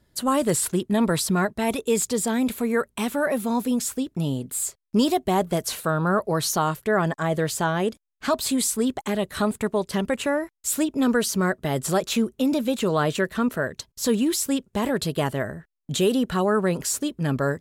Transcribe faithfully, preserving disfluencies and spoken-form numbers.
That's why the Sleep Number Smart Bed is designed for your ever-evolving sleep needs. Need a bed that's firmer or softer on either side? Helps you sleep at a comfortable temperature? Sleep Number Smart Beds let you individualize your comfort so you sleep better together. J D Power ranks Sleep Number